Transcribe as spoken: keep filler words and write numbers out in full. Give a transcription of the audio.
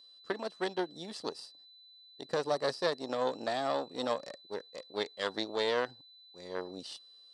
pretty much rendered useless. Because, like I said, you know, now, you know, we're we're everywhere where we sh